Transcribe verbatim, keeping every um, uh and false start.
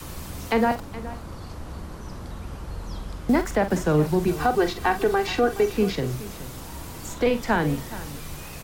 And I, and I... Next episode will be published after my short vacation. Stay tuned.